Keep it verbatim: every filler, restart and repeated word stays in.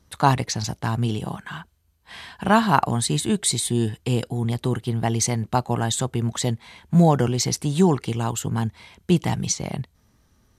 kahdeksansataa miljoonaa. Raha on siis yksi syy E U:n ja Turkin välisen pakolaissopimuksen muodollisesti julkilausuman pitämiseen.